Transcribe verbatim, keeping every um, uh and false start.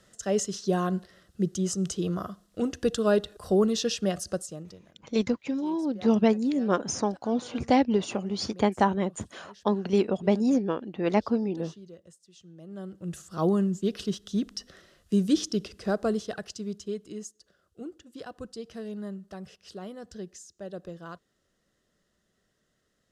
dreißig Jahren mit diesem Thema und betreut chronische Schmerzpatientinnen. Les documents d'urbanisme sont consultables sur le site internet Onglet Urbanisme de la commune. Es zwischen Männern und Frauen wirklich gibt, wie wichtig körperliche Aktivität ist und wie Apothekerinnen dank kleiner Tricks bei der Beratung